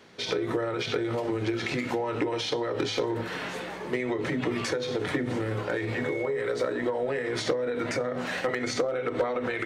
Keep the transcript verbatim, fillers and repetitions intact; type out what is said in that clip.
Stay grounded, stay humble, and just keep going, doing show after show. Mean with people, you touching the people, and hey, you can win. That's how you gonna win. Start at the top. I mean, start at the bottom and